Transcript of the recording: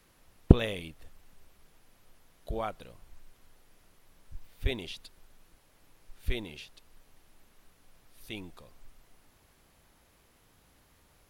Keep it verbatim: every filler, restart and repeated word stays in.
played, cuatro, finished, finished, cinco.